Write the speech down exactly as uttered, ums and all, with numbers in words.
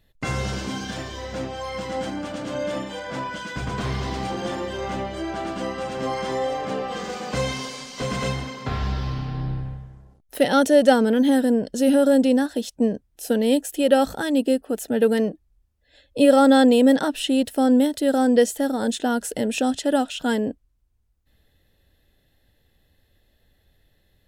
Verehrte Damen und Herren, Sie hören die Nachrichten. Zunächst jedoch einige Kurzmeldungen. Iraner nehmen Abschied von Märtyrern des Terroranschlags im Schah-Cheragh-Schrein.